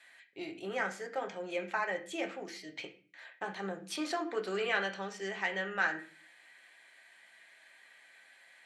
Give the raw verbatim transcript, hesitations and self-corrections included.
与营养师共同研发的戒护食品，让他们轻松补足营养的同时，还能满